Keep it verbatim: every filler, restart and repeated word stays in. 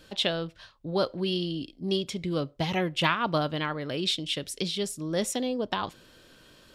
Much of what we need to do a better job of in our relationships is just listening without